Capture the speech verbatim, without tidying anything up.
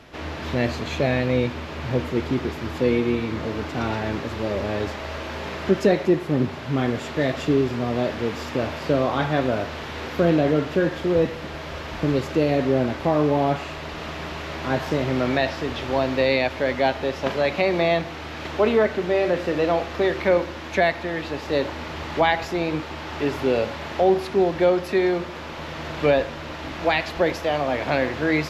It's nice and shiny. Hopefully keep it from fading over time, as well as protected from minor scratches and all that good stuff. So I have a friend I go to church with from his dad run a car wash. I sent him a message one day after I got this. I was like, hey man, what do you recommend? I said, they don't clear coat tractors. I said, waxing is the old school go-to, but wax breaks down at like one hundred degrees.